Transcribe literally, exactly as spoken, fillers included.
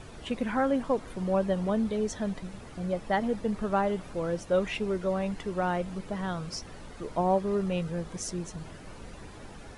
She could hardly hope for more than one day's hunting, and yet that had been provided for as though she were going to ride with the hounds through all the remainder of the season.